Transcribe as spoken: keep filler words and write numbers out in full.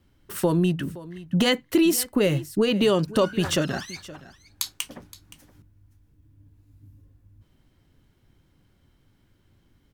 for middle get three square wey dey on top each other.